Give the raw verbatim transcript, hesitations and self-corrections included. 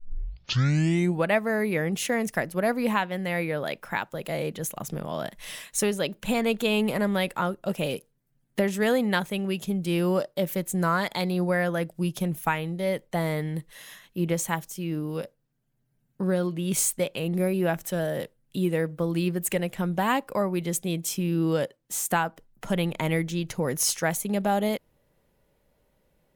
whatever, your insurance cards, whatever you have in there, you're like, crap, like I just lost my wallet. So he's like panicking, and I'm like, oh, okay, there's really nothing we can do. If it's not anywhere like we can find it, then you just have to release the anger. You have to either believe it's going to come back, or we just need to stop putting energy towards stressing about it.